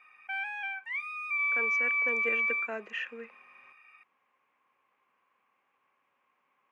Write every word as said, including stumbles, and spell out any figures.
концерт надежды кадышевой